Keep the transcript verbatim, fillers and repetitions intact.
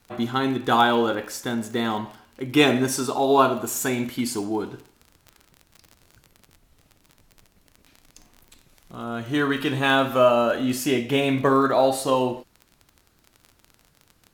behind the dial that extends down. Again, this is all out of the same piece of wood. Uh, here we can have, uh, you see a game bird also